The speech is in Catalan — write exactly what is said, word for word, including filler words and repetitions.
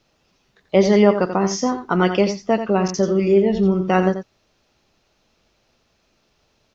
És allò que passa amb aquesta classe d'ulleres muntades